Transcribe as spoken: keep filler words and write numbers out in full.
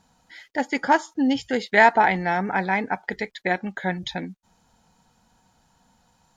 dass die Kosten nicht durch Werbeeinnahmen allein abgedeckt werden könnten.